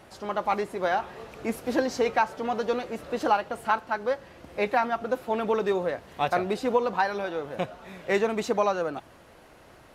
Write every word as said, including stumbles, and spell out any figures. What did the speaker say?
কাস্টমারটা পাঠিয়েছি ভাইয়া, স্পেশালি সেই কাস্টমারদের জন্য স্পেশাল আরেকটা ছাড় থাকবে, এটা আমি আপনাদের ফোনে বলে দেবো ভাইয়া, কারণ বেশি বললে ভাইরাল হয়ে যাবে ভাইয়া, এই জন্য বেশি বলা যাবে না।